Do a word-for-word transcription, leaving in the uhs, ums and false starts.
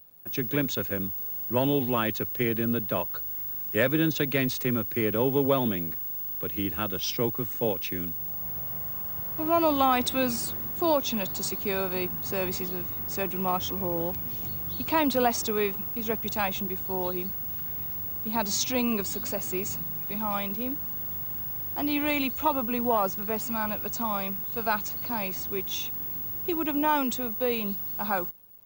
Catch a glimpse of him, Ronald Light appeared in the dock. The evidence against him appeared overwhelming, but he'd had a stroke of fortune. Well, Ronald Light was fortunate to secure the services of Sir Edward Marshall Hall. He came to Leicester with his reputation before him. He had a string of successes behind him, and he really probably was the best man at the time for that case, which he would have known to have been a hoax.